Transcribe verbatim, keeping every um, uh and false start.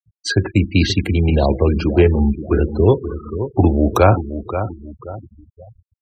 sacrifici criminal del jovent operador provocà